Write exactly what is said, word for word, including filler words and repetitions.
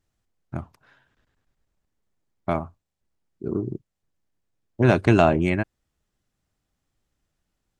Ờ, ờ, kiểu, đấy là cái lời nghe nó